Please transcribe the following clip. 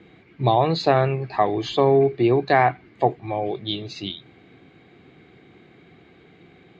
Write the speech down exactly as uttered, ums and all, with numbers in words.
網上投訴表格服務現時